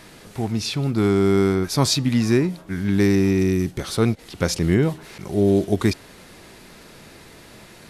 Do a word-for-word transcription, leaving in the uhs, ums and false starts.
Pour mission de sensibiliser les personnes qui passent les murs aux, aux questions